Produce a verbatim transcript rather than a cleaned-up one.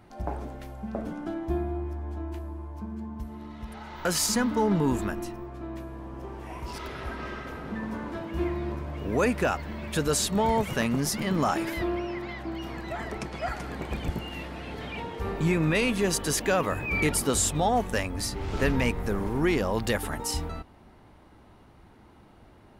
A simple movement. Wake up to the small things in life. You may just discover it's the small things that make the real difference.